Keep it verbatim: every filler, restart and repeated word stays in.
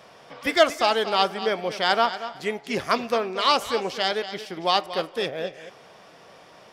दिगर सारे नाज़िम मुशायरा जिनकी हमद और नाज से मुशायरे की शुरुआत करते हैं,